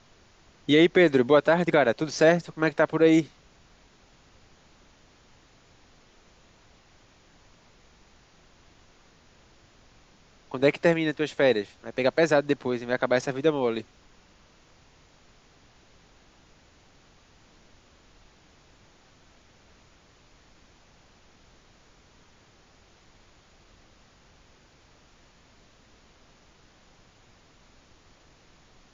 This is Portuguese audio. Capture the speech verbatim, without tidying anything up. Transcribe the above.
E aí, Pedro, boa tarde, cara. Tudo certo? Como é que tá por aí? Quando é que termina as tuas férias? Vai pegar pesado depois e vai acabar essa vida mole.